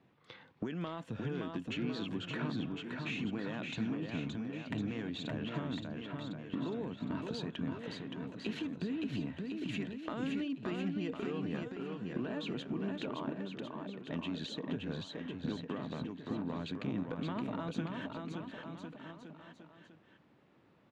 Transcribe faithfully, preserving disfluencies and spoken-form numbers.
When Martha heard Martha that Jesus was coming, was coming, she went out to meet him, and Mary stayed at home. Lord, Martha said to him, if you'd been here, if you'd only been here earlier, Lazarus wouldn't have died. And Jesus said to her, your brother will rise again. But Martha answered,